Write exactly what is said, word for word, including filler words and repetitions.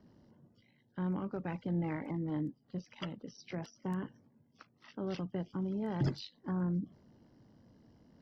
Um, I'll go back in there and then just kind of distress that a little bit on the edge. Um,